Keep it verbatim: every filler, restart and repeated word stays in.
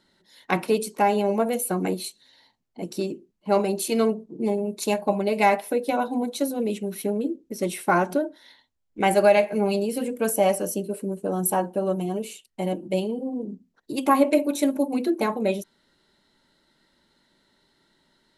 acreditar em uma versão, mas é que realmente não, não tinha como negar que foi que ela romantizou mesmo o filme, isso é de fato. Mas agora, no início de processo, assim que o filme foi lançado, pelo menos, era bem. E tá repercutindo por muito tempo mesmo.